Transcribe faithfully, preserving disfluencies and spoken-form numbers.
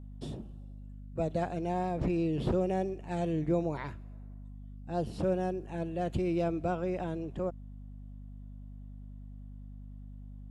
بدأنا في سنن الجمعة، السنن التي ينبغي أن تعلم